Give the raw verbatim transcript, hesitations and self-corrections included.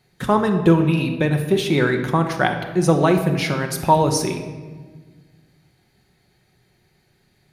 Common donee beneficiary contract is a life insurance policy.